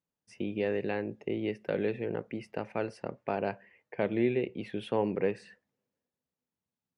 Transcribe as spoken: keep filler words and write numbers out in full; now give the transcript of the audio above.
Sigue adelante y establece una pista falsa para Carlyle y sus hombres.